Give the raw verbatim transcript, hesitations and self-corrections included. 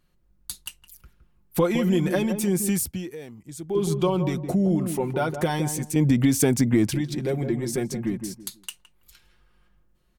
For evening, anything six p.m. e suppose don dey cool from that kind sixteen degrees centigrade reach eleven degrees centigrade.